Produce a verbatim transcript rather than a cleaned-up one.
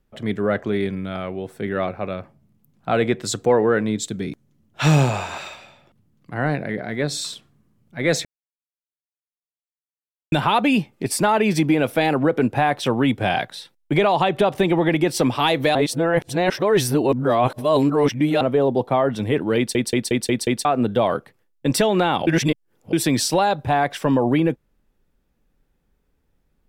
to me directly, and uh, we'll figure out how to how to get the support where it needs to be. All right, I, I guess, I guess. In the hobby, it's not easy being a fan of ripping packs or repacks. We get all hyped up thinking we're going to get some high-value stories that will draw unavailable cards and hit rates eight eight eight eight eight out in the dark. Until now, producing slab packs from Arena